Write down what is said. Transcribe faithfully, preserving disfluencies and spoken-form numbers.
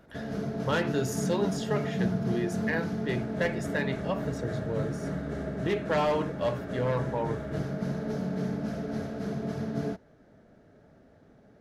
Michael's sole instruction to his handpicked Pakistani officers was, "Be proud of your powerful."